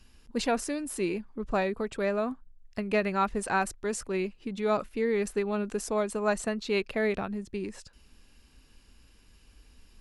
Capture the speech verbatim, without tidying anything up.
"We shall soon see," replied Corchuelo, and getting off his ass briskly, he drew out furiously one of the swords the licentiate carried on his beast.